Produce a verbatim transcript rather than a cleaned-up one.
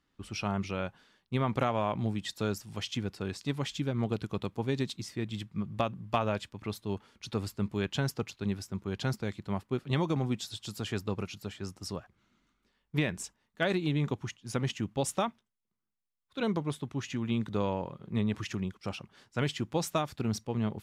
Usłyszałem, że nie mam prawa mówić, co jest właściwe, co jest niewłaściwe, mogę tylko to powiedzieć i stwierdzić, badać po prostu, czy to występuje często, czy to nie występuje często, jaki to ma wpływ. Nie mogę mówić, czy coś jest dobre, czy coś jest złe. Więc Kyrie Irving opuści- zamieścił posta, w którym po prostu puścił link do... Nie, nie puścił linku, przepraszam. Zamieścił posta, w którym wspomniał